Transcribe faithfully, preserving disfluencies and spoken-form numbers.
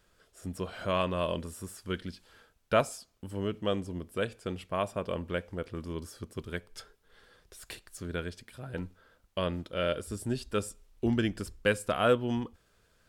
es sind so Hörner und es ist wirklich das, womit man so mit sechzehn Spaß hat am Black Metal, so, das wird so direkt, das kickt so wieder richtig rein. Und äh, es ist nicht das unbedingt das beste Album,